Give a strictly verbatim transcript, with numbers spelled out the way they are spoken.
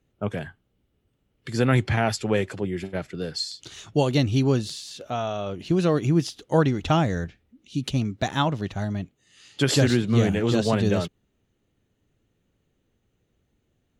Okay. Because I know he passed away a couple years after this. Well, again, he was uh, he was already, he was already retired. He came out of retirement just, just to do his movie. Yeah, it was a one and done. This.